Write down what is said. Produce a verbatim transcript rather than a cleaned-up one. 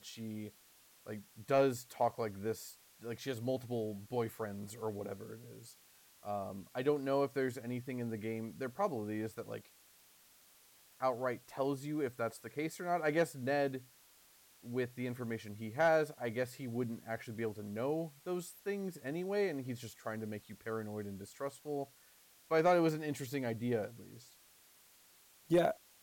she like does talk like this, like she has multiple boyfriends or whatever it is. Um, I don't know if there's anything in the game. There probably is that like outright tells you if that's the case or not. I guess Ned, with the information he has, I guess he wouldn't actually be able to know those things anyway, and he's just trying to make you paranoid and distrustful. But I thought it was an interesting idea, at least. Yeah,